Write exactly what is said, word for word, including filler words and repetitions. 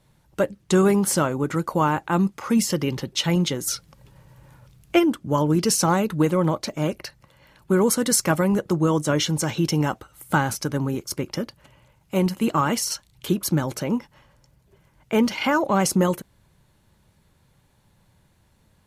but doing so would require unprecedented changes. And while we decide whether or not to act, we're also discovering that the world's oceans are heating up faster than we expected, and the ice keeps melting. And how ice melts